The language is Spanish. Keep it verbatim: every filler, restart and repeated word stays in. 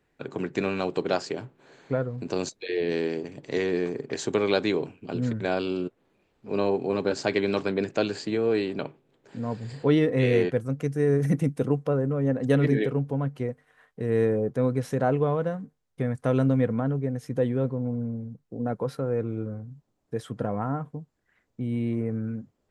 convirtieron en una autocracia. Claro. Entonces, eh, es súper relativo. Al Mm, final, uno, uno pensaba que había un orden bien establecido y no. no, po. Oye, eh, Eh, perdón que te, te interrumpa de nuevo, ya, ya no te interrumpo más, que eh, tengo que hacer algo ahora, que me está hablando mi hermano que necesita ayuda con un- una cosa del, de su trabajo. Y, mm,